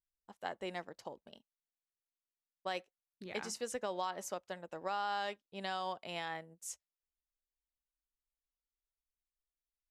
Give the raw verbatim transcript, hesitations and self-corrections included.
of that. They never told me. Like, yeah. It just feels like a lot is swept under the rug, you know, and